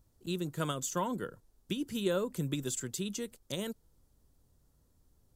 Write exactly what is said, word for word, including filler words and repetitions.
even come out stronger. B P O can be the strategic and